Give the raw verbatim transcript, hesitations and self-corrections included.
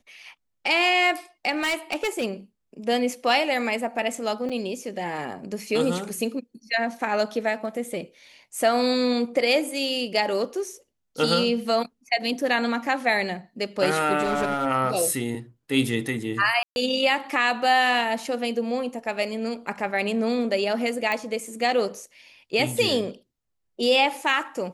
É, é mais. É que assim, dando spoiler, mas aparece logo no início da, do filme, tipo, Aham. cinco minutos já fala o que vai acontecer. São treze garotos que Aham. vão se aventurar numa caverna depois, tipo, de um jogo de Ah, futebol. sim. Entendi, entendi. E acaba chovendo muito, a caverna inu- a caverna inunda, e é o resgate desses garotos. E Entendi. assim, e é fato.